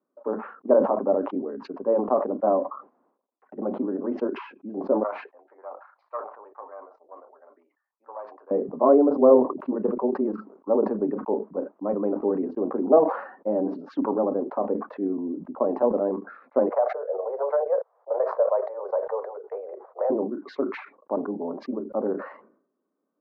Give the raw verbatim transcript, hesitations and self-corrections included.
we've got to talk about our keywords. So today I'm talking about, I did my keyword research using SEMrush and figured out Start Affiliate Program is the one that we're going to be utilizing today. The volume as well, keyword difficulty is relatively difficult, but my domain authority is doing pretty well, and this is a super relevant topic to the clientele that I'm trying to capture and the leads I'm trying to get. The next step I do is I go do a manual search on Google and see what other